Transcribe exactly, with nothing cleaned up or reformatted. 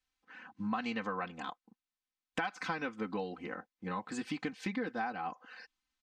money never running out. That's kind of the goal here, you know, because if you can figure that out,